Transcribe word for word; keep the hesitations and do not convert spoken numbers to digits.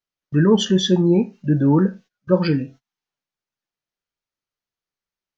de Lons-le-Saunier, de Dole, d'Orgelet.